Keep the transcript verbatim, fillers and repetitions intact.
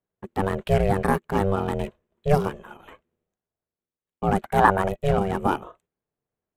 tämän kirjan rakkaimmalleni Johannalle. Olet elämäni ilo ja valo.